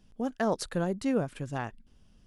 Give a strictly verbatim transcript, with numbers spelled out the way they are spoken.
What else could I do after that?